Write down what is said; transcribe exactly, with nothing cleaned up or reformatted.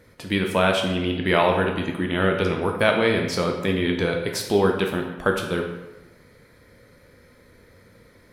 to be the Flash and you need to be Oliver to be the Green Arrow. It doesn't work that way, and so they needed to explore different parts of their